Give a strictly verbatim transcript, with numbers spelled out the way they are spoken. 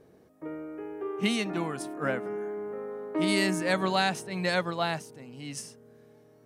He endures forever. He is everlasting to everlasting. He's